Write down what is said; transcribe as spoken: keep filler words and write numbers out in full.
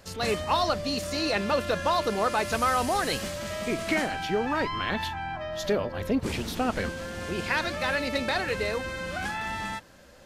Slaved all of D C and most of Baltimore by tomorrow morning. Egads, you're right, Max. Still, I think we should stop him. We haven't got anything better to do.